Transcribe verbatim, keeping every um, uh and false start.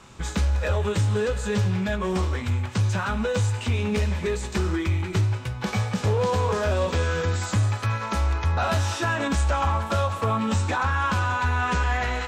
Elvis lives in memory, timeless king in history. Oh, Elvis, a shining star fell from the sky.